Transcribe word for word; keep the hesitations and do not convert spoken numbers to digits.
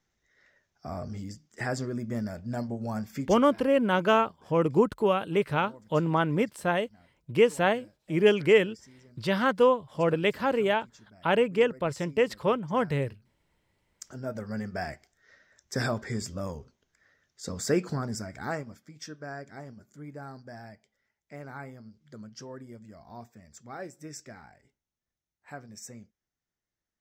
Um, he hasn't really been a number one feature. ᱯᱚᱱᱚᱛ ᱨᱮ ᱱᱟᱜᱟ ᱦᱚᱲᱜᱩᱴ ᱠᱚᱣᱟᱜ ᱞᱮᱠᱷᱟ ᱚᱱᱢᱟᱱ ᱢᱤᱫᱥᱟᱭ ᱜᱮᱥᱟᱭ ᱤᱨᱟᱹᱞ ᱜᱮᱞ, ᱡᱟᱦᱟᱸ ᱫᱚ ᱦᱚᱲ ᱞᱮᱠᱷᱟ ᱨᱮᱭᱟᱜ ᱟᱨᱮ ᱜᱮᱞ ᱯᱟᱨᱥᱮᱱᱴᱮᱡᱽ ᱠᱷᱚᱱ ᱦᱚᱸ ᱰᱷᱮᱨ. Another running back to help his load. So Saquon is like, I am a feature back, I am a three down back, and I am the majority of your offense. Why is this guy having the same?